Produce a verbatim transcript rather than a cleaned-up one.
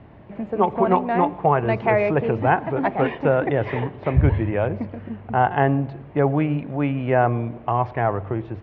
Not, qu not, no? not quite no as, as slick as that, but, okay. but uh, yeah, some, some good videos. uh, and yeah, we, we um, ask our recruiters